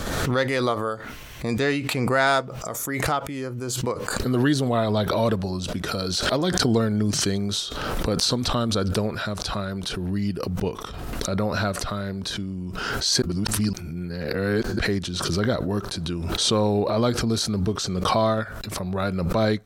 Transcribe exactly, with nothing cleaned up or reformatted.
reggae lover. And there you can grab a free copy of this book. And the reason why I like Audible is because I like to learn new things, but sometimes I don't have time to read a book. I don't have time to sit with the pages because I got work to do. So I like to listen to books in the car, if I'm riding a bike,